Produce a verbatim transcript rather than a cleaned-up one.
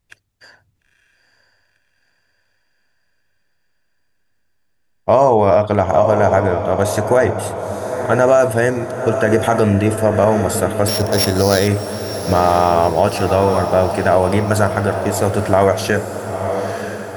اه هو اغلى اغلى حاجه بس كويس. انا بقى فاهم قلت اجيب حاجه نضيفه بقى وما استرخصت بحيث اللي هو ايه، ما ما اقعدش ادور بقى وكده، او اجيب مثلا حاجه رخيصه وتطلع وحشه.